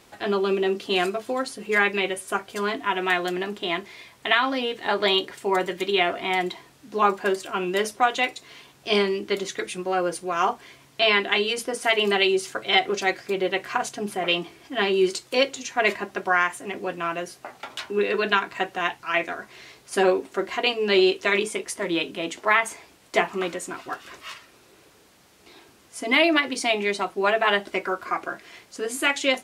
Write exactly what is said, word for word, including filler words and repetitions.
an aluminum can before, so here I've made a succulent out of my aluminum can, and I'll leave a link for the video and blog post on this project in the description below as well. And I used the setting that I used for it, which I created a custom setting, and I used it to try to cut the brass, and it would not as it would not cut that either. So for cutting the thirty-six thirty-eight gauge brass, definitely does not work. So now you might be saying to yourself, what about a thicker copper? So this is actually a